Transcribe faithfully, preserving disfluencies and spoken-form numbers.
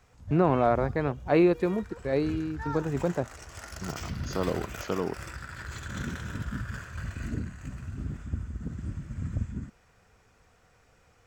No, la verdad que no. Hay opción múltiple, hay cincuenta cincuenta. No, solo uno, solo uno.